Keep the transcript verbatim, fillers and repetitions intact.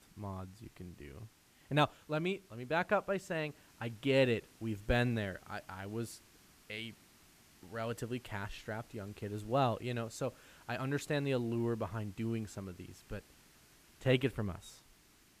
mods you can do. And now let me let me back up by saying I get it. We've been there. I, I was a relatively cash-strapped young kid as well, you know, so I understand the allure behind doing some of these, but take it from us.